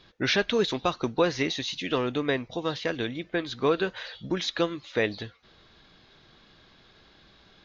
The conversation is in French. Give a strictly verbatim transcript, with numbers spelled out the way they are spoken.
Le château et son parc boisé se situent dans le domaine provincial de Lippensgoed-Bulskampveld.